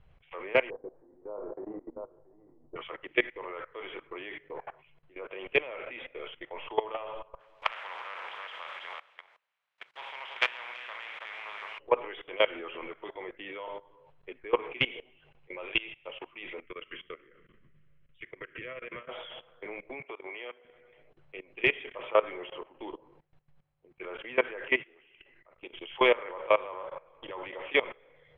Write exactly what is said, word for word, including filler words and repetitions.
extraordinaria flexibilidad de los arquitectos, redactores del proyecto y de la treintena de artistas que con su obra cuatro escenarios donde fue cometido el peor crimen que Madrid ha sufrido en toda su historia. Se convertirá además en un punto de unión entre ese pasado y nuestro futuro, entre las vidas de aquellos a quienes se fue arrebatada y la obligación